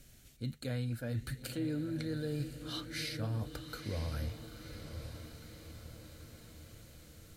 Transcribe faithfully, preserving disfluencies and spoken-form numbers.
It gave a peculiarly sharp cry.